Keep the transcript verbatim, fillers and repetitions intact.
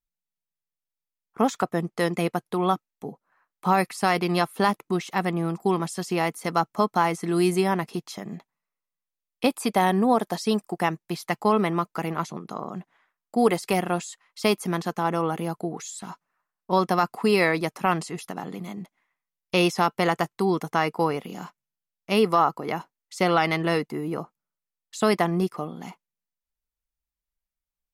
Roskapönttöön teipattu lappu, Parksidein ja Flatbush Avenuen kulmassa sijaitseva Popeyes Louisiana Kitchen. Etsitään nuorta sinkkukämppistä kolmen makkarin asuntoon. Kuudes kerros, seitsemänsataa dollaria kuussa. Oltava queer ja transystävällinen. Ei saa pelätä tulta tai koiria. Ei vaakoja, sellainen löytyy jo. Soitan Nicolle.